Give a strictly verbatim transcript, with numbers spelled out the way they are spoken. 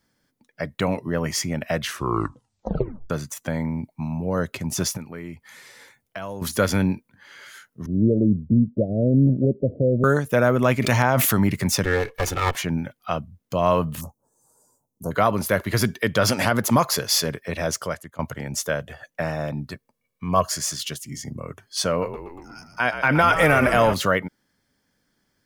I don't really see an edge for it. Does its thing more consistently. Elves doesn't really beat down with the fervor that I would like it to have for me to consider it as an option above the Goblins deck, because it, it doesn't have its Muxus. It, it has Collected Company instead, and Muxus is just easy mode. So I, I'm not in on Elves right now.